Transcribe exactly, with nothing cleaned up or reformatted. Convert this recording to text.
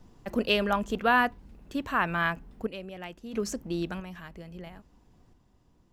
แต่คุณเอมลองคิดว่าที่ผ่านมาคุณเอมมีอะไรที่รู้สึกดีบ้างไหมคะเดือนที่แล้ว